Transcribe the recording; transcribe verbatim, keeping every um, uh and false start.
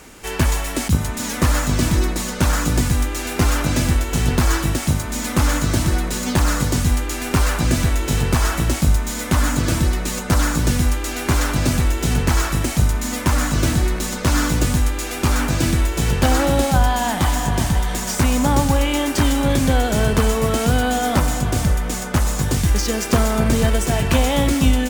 Just on the other side, can you